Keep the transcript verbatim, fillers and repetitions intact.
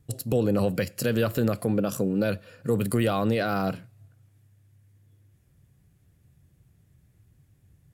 fått bollinnehav bättre. Vi har fina kombinationer. Robert Gojani är